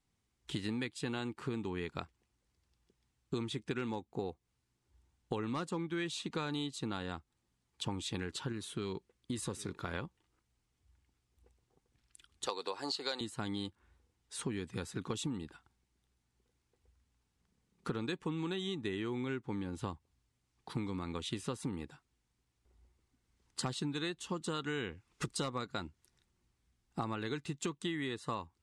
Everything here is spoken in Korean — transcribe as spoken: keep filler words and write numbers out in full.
기진맥진한 그 노예가 음식들을 먹고 얼마 정도의 시간이 지나야 정신을 차릴 수 있었을까요? 적어도 한 시간 이상이 소요되었을 것입니다. 그런데 본문의 이 내용을 보면서 궁금한 것이 있었습니다. 자신들의 처자를 붙잡아간 아말렉을 뒤쫓기 위해서